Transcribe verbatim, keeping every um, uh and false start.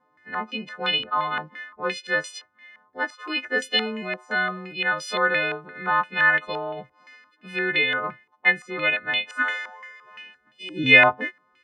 nineteen twenty on was just, let's tweak this thing with some, you know, sort of mathematical voodoo and see what it makes. Yep.